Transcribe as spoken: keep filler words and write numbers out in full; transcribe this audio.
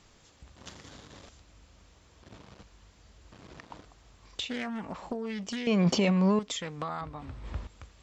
чем хуй день тем лучше бабам